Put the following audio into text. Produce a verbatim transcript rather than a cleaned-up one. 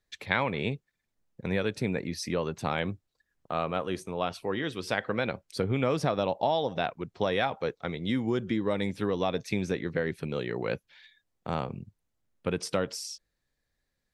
County. And the other team that you see all the time, um, at least in the last four years, was Sacramento. So who knows how that'll all of that would play out. But I mean, you would be running through a lot of teams that you're very familiar with. Um, but it starts